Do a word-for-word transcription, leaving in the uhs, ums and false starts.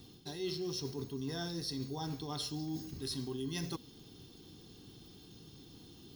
a ellos oportunidades en cuanto a su desenvolvimiento